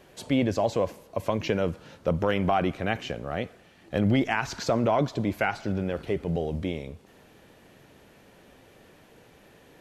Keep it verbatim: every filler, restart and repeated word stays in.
Speed is also a, a function of the brain-body connection, right? And we ask some dogs to be faster than they're capable of being.